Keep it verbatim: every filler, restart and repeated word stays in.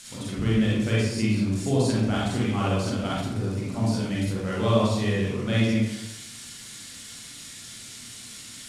Once we bring in face the season with four centre backs, really high level centre backs, because I think Consett and Mainz did very well last year, they were amazing.